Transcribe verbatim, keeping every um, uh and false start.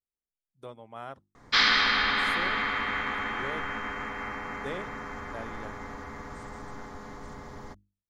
Don Omar C. D. Dávila.